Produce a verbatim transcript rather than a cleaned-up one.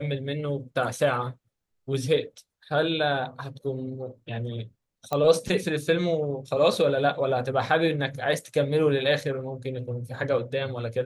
كمل منه بتاع ساعة وزهقت، هل هتكون يعني خلاص تقفل الفيلم وخلاص، ولا لا، ولا هتبقى حابب انك عايز تكمله للآخر وممكن يكون في حاجة قدام ولا كده؟